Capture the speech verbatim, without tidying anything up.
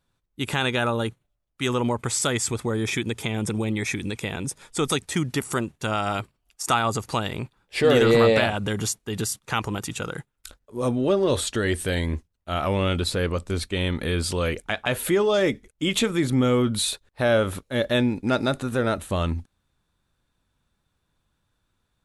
you kind of got to like be a little more precise with where you're shooting the cans and when you're shooting the cans. So it's like two different uh, styles of playing. Sure, Neither yeah, of them are yeah. bad. They're just they just complement each other. Well, one little stray thing uh, I wanted to say about this game is like I, I feel like each of these modes have, and not not that they're not fun.